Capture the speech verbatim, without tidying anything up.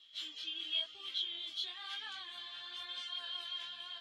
自己也不知真啊。